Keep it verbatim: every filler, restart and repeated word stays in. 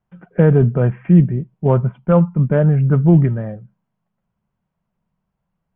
Added by Phoebe was a spell to banish the Boogeyman.